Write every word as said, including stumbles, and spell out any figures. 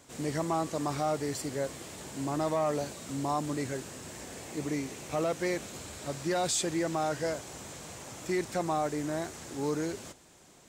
நிகமாந்த மகாதேசிகர், மணவாள மாமுனிகள், இப்படி பல பேர் அத்தியாச்சரியமாக தீர்த்தமாடின ஒரு